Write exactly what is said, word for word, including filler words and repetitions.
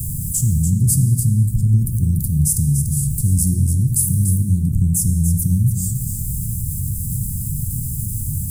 Listening to Public Broadcasting, K Z Y X, Fowler ninety point seven F M.